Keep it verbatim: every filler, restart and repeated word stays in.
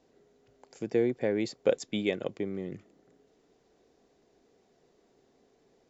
Furtere Paris Burt's Bee and Obimin